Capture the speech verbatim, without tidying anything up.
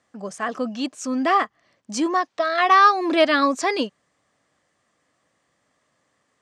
घोषालको गीत सुन्दा जिउमा काँडा उम्रेर आउँछ नि।